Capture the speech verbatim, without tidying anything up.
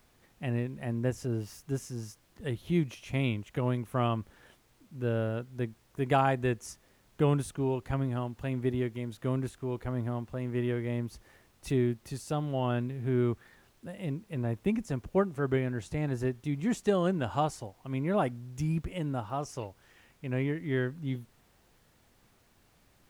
and it, and this is this is a huge change, going from the the the guy that's going to school, coming home, playing video games, going to school, coming home, playing video games, to to someone who, and and I think it's important for everybody to understand, is that, dude, you're still in the hustle. I mean, you're like deep in the hustle. You know, you're you're you've